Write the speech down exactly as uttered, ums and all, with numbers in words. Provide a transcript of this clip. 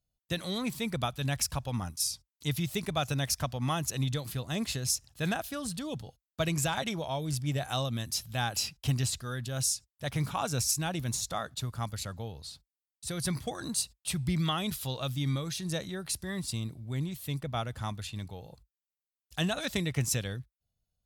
then only think about the next couple months. If you think about the next couple months and you don't feel anxious, then that feels doable. But anxiety will always be the element that can discourage us, that can cause us to not even start to accomplish our goals. So it's important to be mindful of the emotions that you're experiencing when you think about accomplishing a goal. Another thing to consider